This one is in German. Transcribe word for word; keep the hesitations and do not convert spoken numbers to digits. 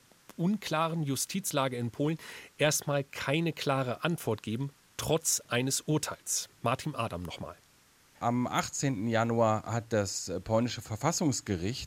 unklaren Justizlage in Polen erstmal keine klare Antwort geben, trotz eines Urteils. Martin Adam nochmal. Am achtzehnten Januar hat das polnische Verfassungsgericht